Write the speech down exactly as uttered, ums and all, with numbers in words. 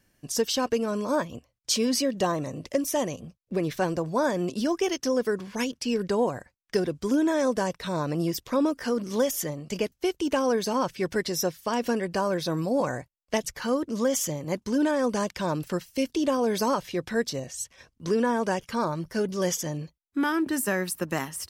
of shopping online. Choose your diamond and setting. When you find the one, you'll get it delivered right to your door. Go to Blue Nile dot com and use promo code LISTEN to get fifty dollars off your purchase of five hundred dollars or more. That's code LISTEN at Blue Nile dot com for fifty dollars off your purchase. Blue Nile dot com, code LISTEN. Mom deserves the best,